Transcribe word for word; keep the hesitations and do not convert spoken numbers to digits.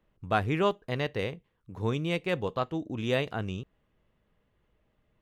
বাহিৰত এনেতে ঘৈণীয়েকে বঁটাটো উলিয়াই আনি